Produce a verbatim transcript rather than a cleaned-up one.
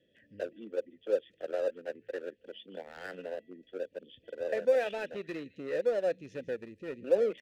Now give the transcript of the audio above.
dal vivo, addirittura si parlava di una ripresa il prossimo anno, addirittura quando si troverà. E voi avanti dritti, e voi avanti sempre dritti, vedi? Noi